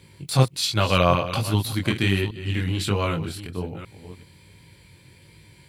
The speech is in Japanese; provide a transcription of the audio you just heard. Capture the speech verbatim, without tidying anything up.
察知しながら活動を続けている印象があるんですけど、